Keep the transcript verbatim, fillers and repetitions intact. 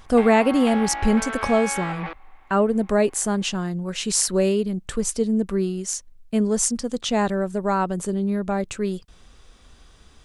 Though Raggedy Ann was pinned to the clothesline, out in the bright sunshine where she swayed and twisted in the breeze and listened to the chatter of the robins in a nearby tree,